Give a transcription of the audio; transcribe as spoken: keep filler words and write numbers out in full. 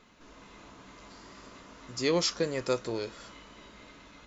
девушка не татуев